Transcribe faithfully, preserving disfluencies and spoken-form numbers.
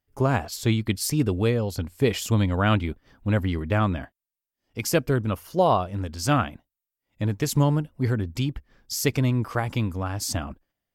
glass so you could see the whales and fish swimming around you whenever you were down there. Except there had been a flaw in the design, and at this moment we heard a deep, sickening, cracking glass sound,